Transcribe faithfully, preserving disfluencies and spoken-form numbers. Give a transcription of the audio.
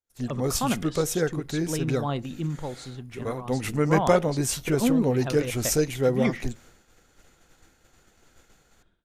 Moi, si je peux passer à côté, c'est bien. Tu vois, donc je ne me mets pas dans des situations dans lesquelles je sais que je vais avoir...